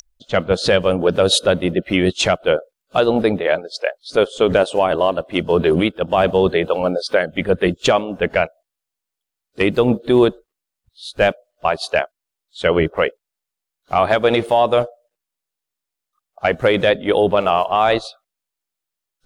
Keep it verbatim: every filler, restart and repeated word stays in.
chapter seven without studying the previous chapter, I don't think they understand. So, so that's why a lot of people, they read the Bible, they don't understand because they jump the gun. They don't do it step by step. Shall we pray? Our Heavenly Father, I pray that you open our eyes